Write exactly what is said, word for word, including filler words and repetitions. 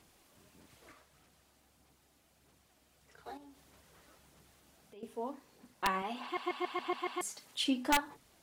Therefore, I have Chica